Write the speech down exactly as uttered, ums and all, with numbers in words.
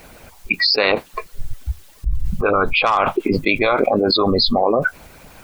except the chart is bigger and the zoom is smaller.